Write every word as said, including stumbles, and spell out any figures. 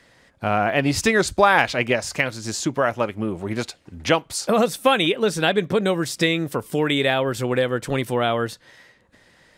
Uh, and the Stinger Splash, I guess, counts as his super athletic move, where he just jumps. Well, it's funny. Listen, I've been putting over Sting for forty-eight hours or whatever, twenty-four hours.